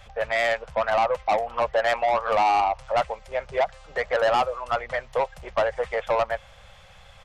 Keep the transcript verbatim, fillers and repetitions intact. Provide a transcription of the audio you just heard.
tener toneladas, aún no tenemos la, la conciencia de que el helado es un alimento y parece que solamente